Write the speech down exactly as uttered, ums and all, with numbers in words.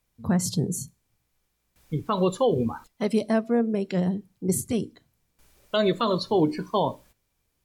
Questions. 你犯过错误吗？ Have you ever made a mistake? 当你犯了错误之后